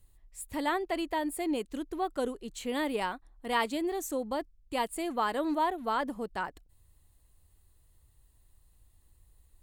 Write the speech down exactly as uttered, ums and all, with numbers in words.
स्थलांतरितांचे नेतृत्व करू इच्छिणाऱ्या राजेंद्रसोबत त्याचे वारंवार वाद होतात.